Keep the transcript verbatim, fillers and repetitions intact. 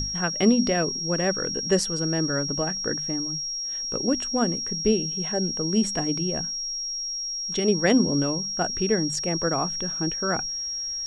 have any doubt whatever that this was a member of the blackbird family, but which one it could be he hadn't the least idea. Jenny Wren will know, thought Peter, and scampered off to hunt her up.